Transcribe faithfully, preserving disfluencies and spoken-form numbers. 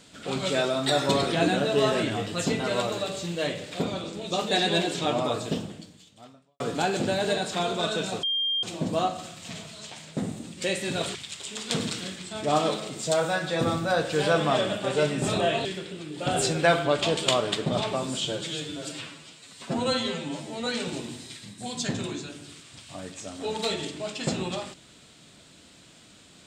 O gələndə var. Gələndə var ya. Paket gələndə onlar içindəydi. Bax, dənə-dənə çıxardıb açır. Müəllim, dənə-dənə çıxardıb açırsın. Bax. Tez-tez açır. Yəni, içərdən gələndə gözəl müəllim, gözəl insan. İçində paket var idi, qatlanmış hər şey. Ona yığma, ona yığma. Onu çəkil o isə. Orada idi, bax, keçin ora.